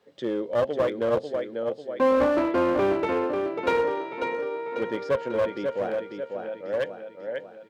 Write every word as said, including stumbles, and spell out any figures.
to all the white notes, all the white notes, with the exception of that B flat, B flat, all right, all right.